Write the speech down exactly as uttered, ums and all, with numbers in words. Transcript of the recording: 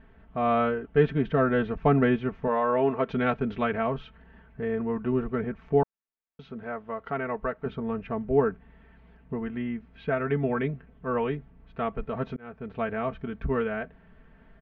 Uh, basically started as a fundraiser for our own Hudson Athens Lighthouse, and what we're doing is we're going to hit four and have uh, continental breakfast and lunch on board, where we leave Saturday morning early, stop at the Hudson Athens Lighthouse, get a tour of that,